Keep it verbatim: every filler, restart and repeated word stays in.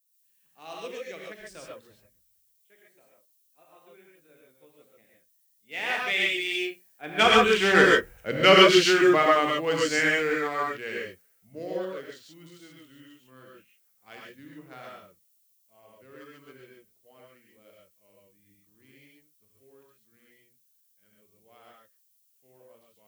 Uh, look at it go. Check this out for a second. Check this out. I'll, I'll do it into the close-up cam. Yeah, baby. Another shirt. Another shirt by my boys Xander and R J. More exclusive Zeus merch. I do have uh, very limited quantity left of the green, the forest green, and the black For Us by